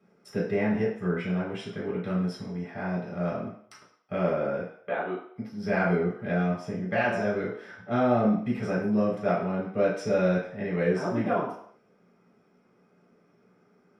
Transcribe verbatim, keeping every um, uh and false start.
It's the Dan Hip version. I wish that they would have done this when we had um, uh, Zabu. Zabu, yeah, singing Bad Zabu, um, because I loved that one. But uh, anyways, How we don't.